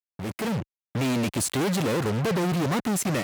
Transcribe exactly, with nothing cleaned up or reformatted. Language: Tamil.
விக்ரம், நீ இன்னைக்கு ஸ்டேஜ்ல ரொம்ப தைரியமா பேசின.